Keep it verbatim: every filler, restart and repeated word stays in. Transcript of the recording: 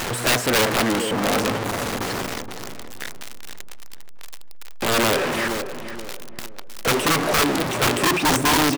Müstahsile bakamıyorsun bazen. Yani oturup, oturup izlediğiniz